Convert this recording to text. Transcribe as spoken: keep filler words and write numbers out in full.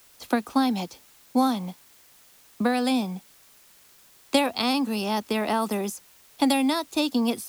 for climate. one. Berlin. They're angry at their elders, and they're not taking it